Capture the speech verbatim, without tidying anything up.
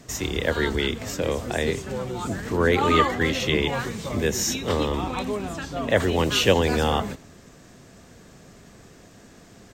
see every week, so I greatly appreciate this, um, everyone showing up.